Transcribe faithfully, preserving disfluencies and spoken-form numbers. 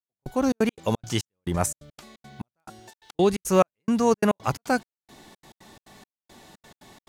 心よりお待ちしております。また当日は沿道での温かい